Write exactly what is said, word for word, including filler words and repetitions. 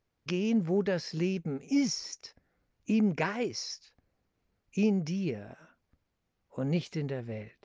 gehen, wo das Leben ist, im Geist, in dir und nicht in der Welt.